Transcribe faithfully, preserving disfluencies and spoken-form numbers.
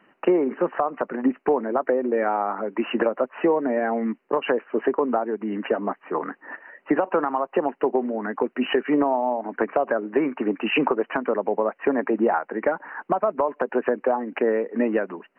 che in sostanza predispone la pelle a disidratazione e a un processo secondario di infiammazione. Si tratta di una malattia molto comune, colpisce fino, pensate, al venti venticinque per cento della popolazione pediatrica, ma talvolta è presente anche negli adulti.